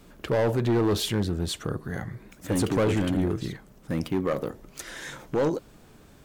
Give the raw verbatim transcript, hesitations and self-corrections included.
To all the dear listeners of this program, Thank it's a pleasure to be with you. Thank you, brother. Well,